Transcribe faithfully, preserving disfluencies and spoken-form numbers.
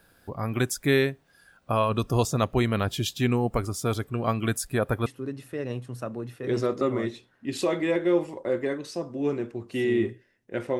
anglicky, do toho se napojíme na češtinu, pak zase řeknu anglicky a takhle. Mistura diferente, um sabor diferente. Exatamente. E só agrega, agrega o sabor, né? Porque Sim. é a